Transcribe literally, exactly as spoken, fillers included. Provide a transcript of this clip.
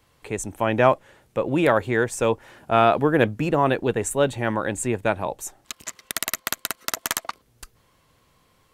case and find out, but we are here, so uh, we're going to beat on it with a sledgehammer and see if that helps.